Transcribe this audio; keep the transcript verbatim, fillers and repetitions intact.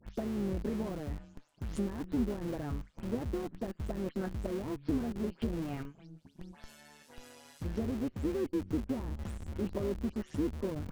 Помимо приборы. С нашим блендером готовка станет настоящим развлечением. Зарегистрируйтесь сейчас и получите скидку